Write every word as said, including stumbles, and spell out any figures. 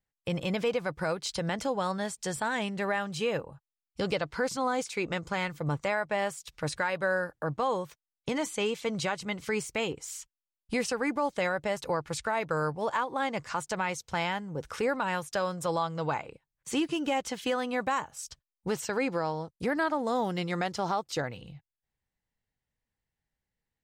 an innovative approach to mental wellness designed around you. You'll get a personalized treatment plan from a therapist, prescriber, or both in a safe and judgment-free space. Your Cerebral therapist or prescriber will outline a customized plan with clear milestones along the way, so you can get to feeling your best. With Cerebral, you're not alone in your mental health journey.